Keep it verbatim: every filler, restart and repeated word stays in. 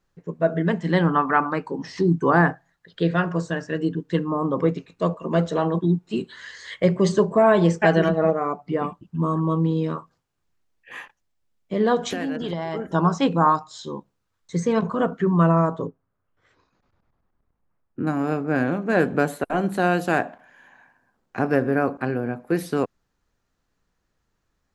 probabilmente lei non avrà mai conosciuto, eh, perché i fan possono essere di tutto il mondo, poi TikTok ormai ce l'hanno tutti, e questo qua gli è scatenata la rabbia, mamma mia. E la uccidi in Cioè, diretta, ma sei pazzo? Cioè sei ancora più malato. no, vabbè, vabbè, abbastanza, cioè, vabbè, però, allora, questo